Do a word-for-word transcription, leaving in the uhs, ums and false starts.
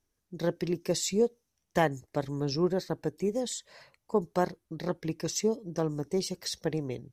Replicació tant per mesures repetides com per replicació del mateix experiment.